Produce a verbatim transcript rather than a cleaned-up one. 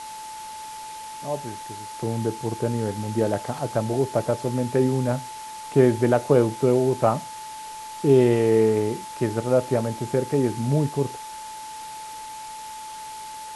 No, pues es que eso es todo un deporte a nivel mundial. Acá, acá en Bogotá casualmente hay una que es del acueducto de Bogotá, eh, que es relativamente cerca y es muy corta.